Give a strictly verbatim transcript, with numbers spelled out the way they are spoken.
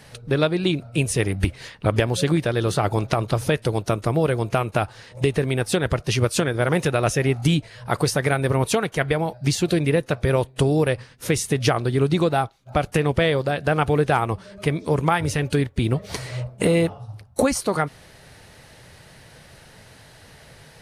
dell'Avellino in Serie B. L'abbiamo seguita, lei lo sa, con tanto affetto, con tanto amore, con tanta determinazione e partecipazione veramente dalla Serie D a questa grande promozione che abbiamo vissuto in diretta per otto ore festeggiando, glielo dico da partenopeo, da, da napoletano, che ormai mi sento irpino. Eh, questo campionato